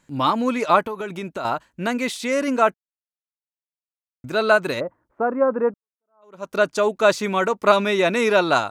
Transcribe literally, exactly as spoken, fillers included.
ಮಾಮೂಲಿ ಆಟೋಗಳ್ಗಿಂತ ನಂಗೆ sharing auto ಇದ್ರಲ್ಲಾದ್ರೆ ಸರ್ಯಾದ್ ರೇಟ್ಗೋಸ್ಕರ ಅವ್ರ್ ಹತ್ರ ಚೌಕಾಶಿ ಮಾಡೋ ಪ್ರಮೇಯನೇ ಇರಲ್ಲ.